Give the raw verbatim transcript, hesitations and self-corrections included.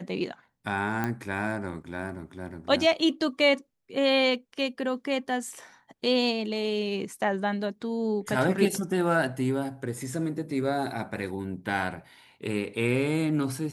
de vida. Ah, claro, claro, claro, claro. Oye, ¿y tú qué, eh, qué croquetas eh, le estás dando a tu Sabes que cachorrito? eso te iba, te iba, precisamente te iba a preguntar. Eh, eh, no sé